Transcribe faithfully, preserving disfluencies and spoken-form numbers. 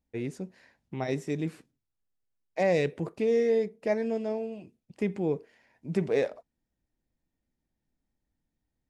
isso, mas ele é porque querendo ou não, tipo, tipo, é,